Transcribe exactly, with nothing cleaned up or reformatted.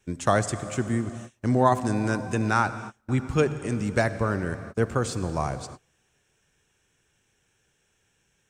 and tries to contribute, and more often than not, we put in the back burner their personal lives.